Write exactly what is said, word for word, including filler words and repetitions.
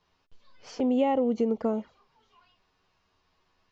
семья руденко